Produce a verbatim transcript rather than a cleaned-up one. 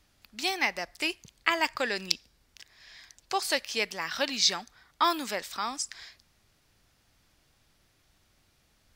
bien adapté à la colonie. Pour ce qui est de la religion, en Nouvelle-France,